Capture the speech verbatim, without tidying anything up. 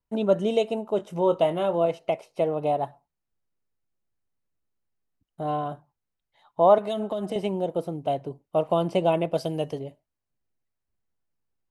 नहीं बदली, लेकिन कुछ वो होता है ना, वॉइस टेक्सचर वगैरह। हाँ। और कौन कौन से सिंगर को सुनता है तू, और कौन से गाने पसंद है तुझे?